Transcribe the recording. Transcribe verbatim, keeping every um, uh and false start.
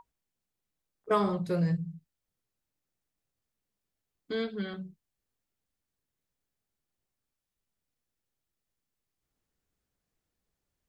Pronto, né? Uhum.